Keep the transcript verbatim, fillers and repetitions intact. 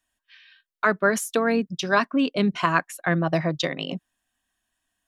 Our birth story directly impacts our motherhood journey.